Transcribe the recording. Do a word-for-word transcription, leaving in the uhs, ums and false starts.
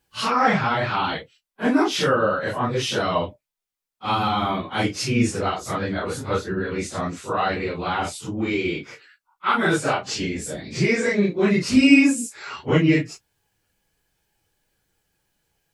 Hi, hi, hi. I'm not sure if on this show um, I teased about something that was supposed to be released on Friday of last week. I'm going to stop teasing. Teasing, when you tease, when you... T-